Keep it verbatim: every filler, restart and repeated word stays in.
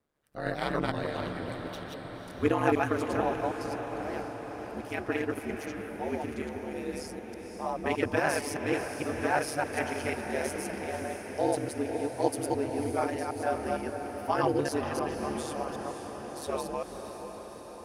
Alright, I don't know my languages. We don't have a crystal ball. We can't predict our future. All we can do is uh, make it best, make the best educated guesses, and ultimately, ultimately, you guys have the final decision. So.